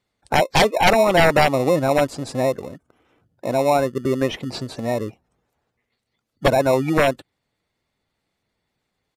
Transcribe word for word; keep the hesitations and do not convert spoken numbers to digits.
I, I, I don't want Alabama to win. I want Cincinnati to win. And I want it to be a Michigan-Cincinnati. But I know you want